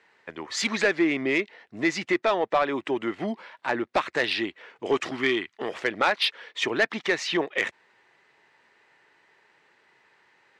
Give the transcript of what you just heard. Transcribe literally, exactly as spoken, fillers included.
Donc, si vous avez aimé, n'hésitez pas à en parler autour de vous, à le partager. Retrouvez On refait le match sur l'application R T.